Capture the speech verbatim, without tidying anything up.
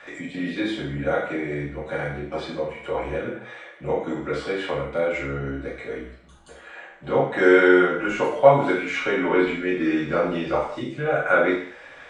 Et utilisez celui-là qui est donc un des précédents tutoriels, donc que vous placerez sur la page d'accueil. Donc, euh, de surcroît, vous afficherez le résumé des derniers articles avec